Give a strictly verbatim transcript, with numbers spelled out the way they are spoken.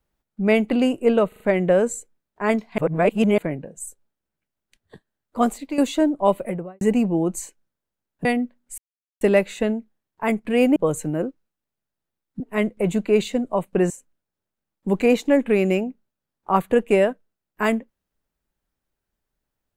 mentally ill offenders and offenders. Constitution of advisory boards, selection and training personnel, and education of prisoners, vocational training, aftercare and